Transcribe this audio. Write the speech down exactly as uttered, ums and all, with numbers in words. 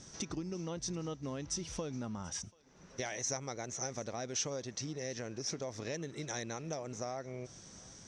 die Gründung neunzehnhundertneunzig folgendermaßen. Ja, ich sag mal ganz einfach, drei bescheuerte Teenager in Düsseldorf rennen ineinander und sagen,